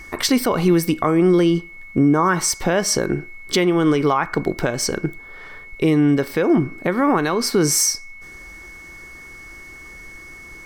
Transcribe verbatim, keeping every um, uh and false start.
I actually thought he was the only nice person, genuinely likable person in the film. Everyone else was